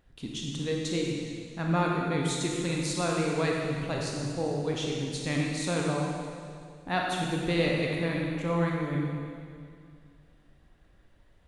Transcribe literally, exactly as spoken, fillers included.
Kitchen to their tea, and Margaret moved stiffly and slowly away from the place in the hall where she had been standing so long, out through the bare, echoing drawing room.